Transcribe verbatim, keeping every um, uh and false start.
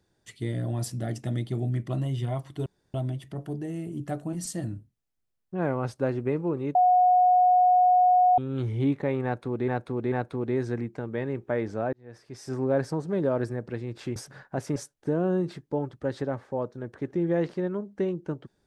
Acho que é uma cidade também que eu vou me planejar futuramente para poder estar conhecendo. É uma cidade bem bonita, e rica em natureza, natureza, natureza ali também, né, em paisagem. Acho que esses lugares são os melhores, né, pra gente, assim, bastante ponto pra tirar foto, né? Porque tem viagem que né, não tem tanto.